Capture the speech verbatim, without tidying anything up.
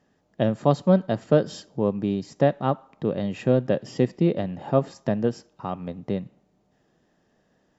enforcement efforts will be stepped up to ensure that safety and health standards are maintained